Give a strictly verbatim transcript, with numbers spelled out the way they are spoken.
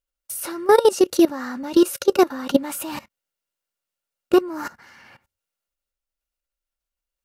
寒い時期はあまり好きではありません。でも、